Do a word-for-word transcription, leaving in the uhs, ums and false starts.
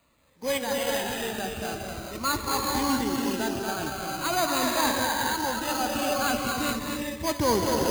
going ahead and that uh, the master building on that land. Other than that, some of them are being asked to take photos.